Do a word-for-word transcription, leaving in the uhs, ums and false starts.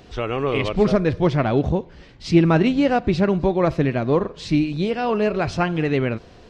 O sea, no, no, expulsan Barça. Después a Araujo. Si el Madrid llega a pisar un poco el acelerador, si llega a oler la sangre de verdad,